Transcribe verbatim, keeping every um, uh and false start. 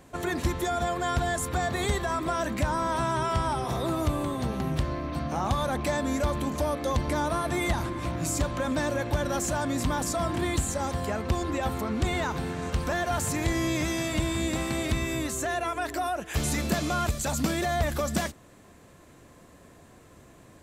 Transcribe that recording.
Principio de una despedida amarga. Uh, ahora que miro tu foto cada día y siempre me recuerdas esa misma sonrisa que algún día fue mía, pero así será mejor si te marchas muy lejos de aquí.